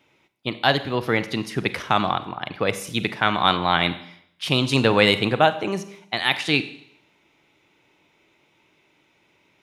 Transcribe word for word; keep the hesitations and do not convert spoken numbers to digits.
in other people, for instance, who become online, who I see become online, changing the way they think about things and actually